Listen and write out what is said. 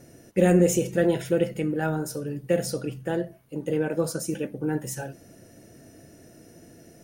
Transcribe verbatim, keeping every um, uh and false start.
Grandes y extrañas flores temblaban sobre el terso cristal entre verdosas y repugnantes algas.